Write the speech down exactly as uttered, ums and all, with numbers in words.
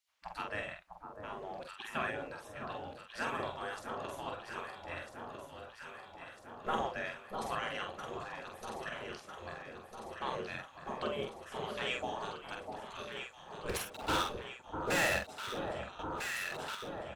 とかであの聞いてはいるんですけど、ジャムの話はそうでジャムってなのでオーストラリアンなのでオーストラリアンなので本当にその英語だったりとかで